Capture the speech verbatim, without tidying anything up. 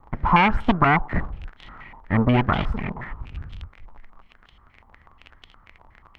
pass the buck and be a bystander.